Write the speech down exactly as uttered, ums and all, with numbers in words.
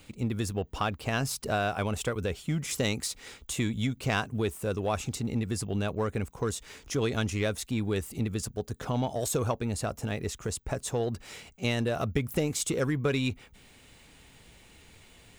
Indivisible podcast. Uh, I want to start with a huge thanks to you, Kat, with uh, the Washington Indivisible Network, and of course, Julie Andrzejewski with Indivisible Tacoma. Also helping us out tonight is Chris Petzold. And uh, a big thanks to everybody